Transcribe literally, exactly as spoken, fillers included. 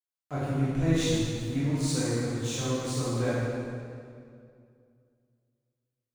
I can be patient, you will say, and show me some death.